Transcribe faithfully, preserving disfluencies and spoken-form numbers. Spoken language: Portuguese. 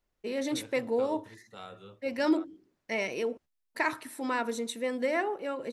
E a gente para outro pegou, estado. pegamos, é, eu- o carro que fumava a gente vendeu, eu,